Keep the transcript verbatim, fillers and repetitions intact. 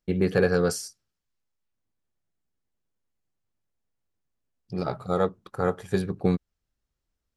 ليه ثلاثة بس؟ لا، كهربت كهربت الفيسبوك.